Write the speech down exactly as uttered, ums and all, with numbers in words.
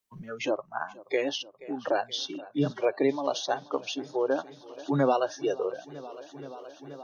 el meu germà, que és un ranci i em recrema la sang com si fora una bala fiadora.